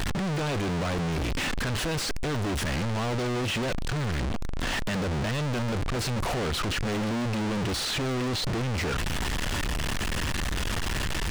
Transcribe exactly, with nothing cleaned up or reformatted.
Be guided by me, confess everything while there is yet time, and abandon the present course which may lead you into serious danger.